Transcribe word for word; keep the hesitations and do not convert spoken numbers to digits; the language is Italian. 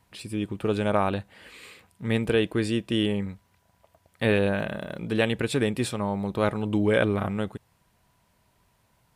quesiti di cultura generale, mentre i quesiti eh, degli anni precedenti sono molto, erano due all'anno. E quindi